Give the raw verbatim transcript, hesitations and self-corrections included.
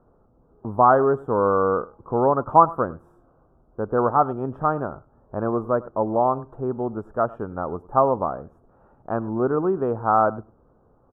virus or corona conference that they were having in China. And it was like a long table discussion that was televised. And literally they had